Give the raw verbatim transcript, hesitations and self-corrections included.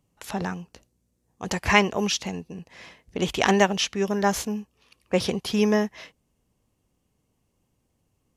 verlangt. Unter keinen Umständen will ich die anderen spüren lassen, welche intime,